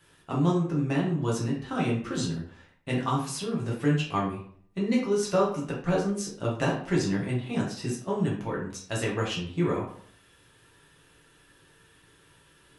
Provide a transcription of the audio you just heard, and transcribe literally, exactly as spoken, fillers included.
Among the men was an Italian prisoner, an officer of the French army, and Nicholas felt that the presence of that prisoner enhanced his own importance as a Russian hero.